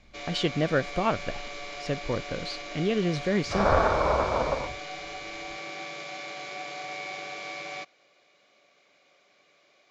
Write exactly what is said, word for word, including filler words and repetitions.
I should never have thought of that, said Porthos, and yet it is very simple.